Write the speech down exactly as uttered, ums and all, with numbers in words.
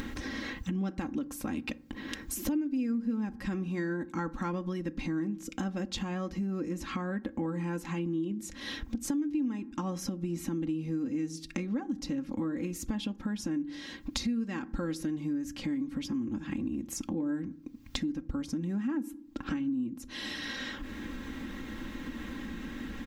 and what that looks like. Some of you who have come here are probably the parents of a child who is hard or has high needs, but some of you might also be somebody who is a relative or a special person to that person who is caring for someone with high needs, or to the person who has high needs.